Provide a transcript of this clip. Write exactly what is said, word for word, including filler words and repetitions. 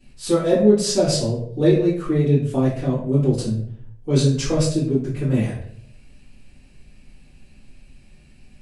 Sir Edward Cecil, lately created Viscount Wimbledon, was entrusted with the command.